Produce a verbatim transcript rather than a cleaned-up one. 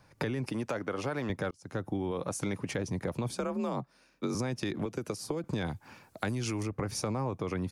Коленки не так дрожали, мне кажется, как у остальных участников. Но все равно, знаете, вот эта сотня, они же уже профессионалы тоже, они